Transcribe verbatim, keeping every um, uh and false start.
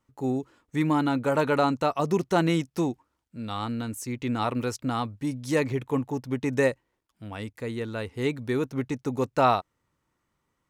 ವಿಮಾನ ಗಡಗಡ ಅಂತ ಅದುರ್ತಾನೇ ಇತ್ತು. ನಾನ್ ನನ್ ಸೀಟಿನ್ ಆರ್ಮ್ರೆಸ್ಟ್ನ ಬಿಗ್ಯಾಗ್ ಹಿಡ್ಕೊಂಡ್ ಕೂತ್ಬಿಟಿದ್ದೆ, ಮೈಕೈಯೆಲ್ಲ ಹೇಗ್ ಬೆವ್ತ್ಬಿಟಿತ್ತು ಗೊತ್ತಾ?